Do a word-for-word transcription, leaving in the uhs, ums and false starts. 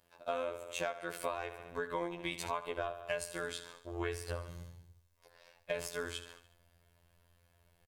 of chapter five, we're going to be talking about Esther's wisdom. Esther's